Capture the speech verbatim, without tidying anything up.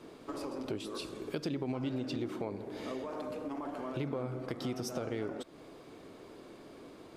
То есть это либо мобильный телефон, либо какие-то старые